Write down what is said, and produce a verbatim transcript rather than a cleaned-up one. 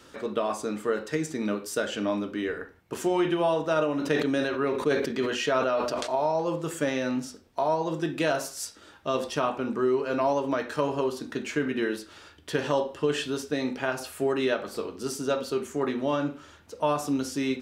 Michael Dawson for a tasting notes session on the beer. Before we do all of that, I want to take a minute real quick to give a shout out to all of the fans, all of the guests of Chop and Brew, and all of my co-hosts and contributors to help push this thing past forty episodes. This is episode forty-one. It's awesome to see.